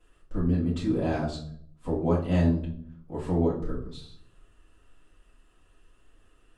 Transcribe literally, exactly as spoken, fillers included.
Permit me to ask, for what end or for what purpose?